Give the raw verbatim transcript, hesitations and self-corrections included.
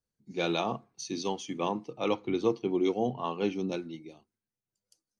Gala saison suivante alors que les autres évolueront en Regionalliga.